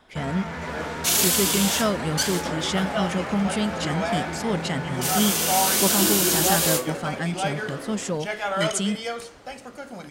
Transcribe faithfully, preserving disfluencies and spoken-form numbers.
人。此次军售有助提升澳洲空军整体作战能力。国防部辖下的国防安全合作署已经